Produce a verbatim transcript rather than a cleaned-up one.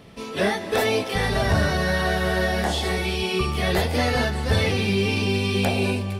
لبيك لا شريك لك لبيك